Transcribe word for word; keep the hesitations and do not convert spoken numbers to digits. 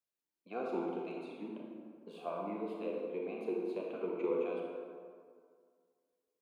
Years after the incident, the Star Viewer stele remains at the center of Georgia's